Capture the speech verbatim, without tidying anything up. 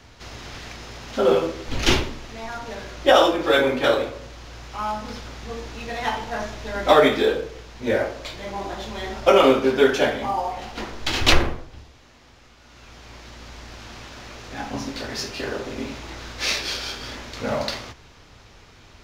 Hello. May I help you? Yeah, looking for Edwin Kelly. Um, who's, who, you're going to have to press the third. Already did. Yeah. They won't let you in? Oh, no, no, they're, they're checking. Oh, okay. That wasn't very secure, lady. No.